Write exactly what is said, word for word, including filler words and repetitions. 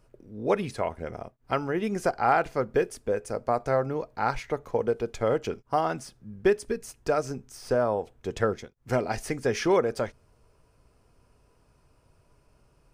What are you talking about? I'm reading the ad for BitsBits about our new Astra Coated detergent. Hans, BitsBits doesn't sell detergent. Well, I think they should. It's a